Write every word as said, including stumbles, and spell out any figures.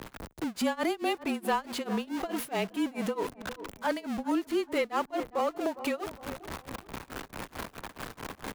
જ્યારે મેં પિઝા જમીન પર ફેંકી દીધો અને ભૂલથી તેના પર પગ મૂક્યો